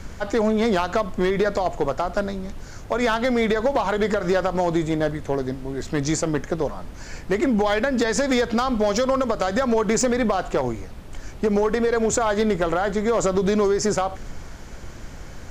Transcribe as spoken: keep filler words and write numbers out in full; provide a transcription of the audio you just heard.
बातें हुई हैं, यहाँ का मीडिया तो आपको बताता नहीं है, और यहाँ के मीडिया को बाहर भी कर दिया था मोदी जी ने अभी थोड़े दिन इसमें जी समिट के दौरान। लेकिन बाइडेन जैसे वियतनाम पहुंचे उन्होंने बता दिया मोदी से मेरी बात क्या हुई है। ये मोदी मेरे मुंह से आज ही निकल रहा है, क्योंकि असदुद्दीन ओवैसी साहब